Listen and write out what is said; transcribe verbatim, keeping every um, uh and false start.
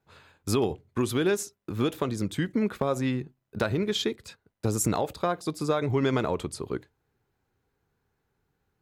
So, Bruce Willis wird von diesem Typen quasi dahin geschickt. Das ist ein Auftrag sozusagen, hol mir mein Auto zurück.